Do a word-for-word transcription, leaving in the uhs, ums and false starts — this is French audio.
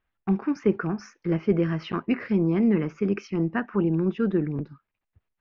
En conséquence, la fédération ukrainienne ne la sélectionne pas pour les mondiaux de Londres.